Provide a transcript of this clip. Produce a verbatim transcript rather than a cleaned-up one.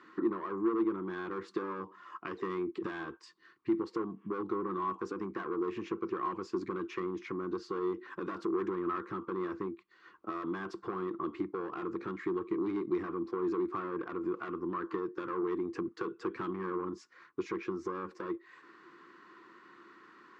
you know, are really going to matter still. I think that people still will go to an office. I think that relationship with your office is going to change tremendously. That's what we're doing in our company. I think uh, Matt's point on people out of the country looking, we we have employees that we've hired out of the out of the market that are waiting to to, to come here once restrictions lift. Like,